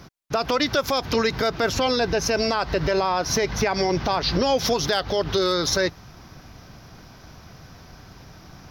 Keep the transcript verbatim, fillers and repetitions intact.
Datorită faptului că persoanele desemnate de la secția montaj nu au fost de acord să